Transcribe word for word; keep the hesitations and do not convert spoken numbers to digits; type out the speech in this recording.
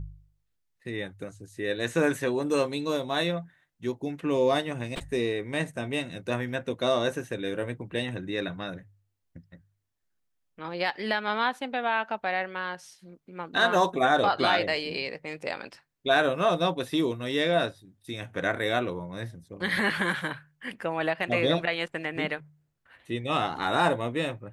Sí, entonces, si el, eso del segundo domingo de mayo, yo cumplo años en este mes también, entonces a mí me ha tocado a veces celebrar mi cumpleaños el Día de la Madre. No, ya, la mamá siempre va a acaparar más, ma- Ah, más, no, claro, spotlight claro, sí. allí, definitivamente. Claro, no, no, pues sí, uno llega s- sin esperar regalo, como dicen, solo. Como la gente Más que bien, cumple años en sí, enero. sí, no, a, a dar, más bien, pues.